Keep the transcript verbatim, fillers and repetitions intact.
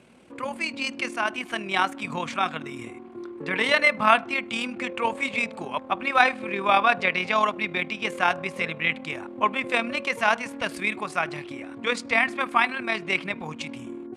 Trophy जीत के साथ ही संन्यास की घोषणा कर दी है। जडेजा ने भारतीय टीम की ट्रॉफी जीत को अपनी वाइफ रिवाबा जडेजा और अपनी बेटी के साथ भी सेलिब्रेट किया और अपनी फैमिली के साथ इस तस्वीर को साझा किया जो स्टैंड्स में फाइनल मैच देखने पहुंची थी।